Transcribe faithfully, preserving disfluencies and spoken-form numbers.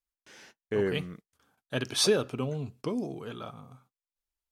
Okay. Øhm, er det baseret på nogen bog, eller?